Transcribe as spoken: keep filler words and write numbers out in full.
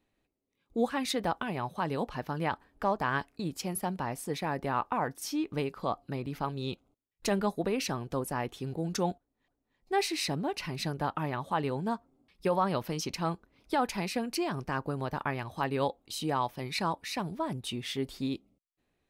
武汉市的二氧化硫排放量高达一千三百四十二点二七微克每立方米，整个湖北省都在停工中。那是什么产生的二氧化硫呢？有网友分析称，要产生这样大规模的二氧化硫，需要焚烧上万具尸体。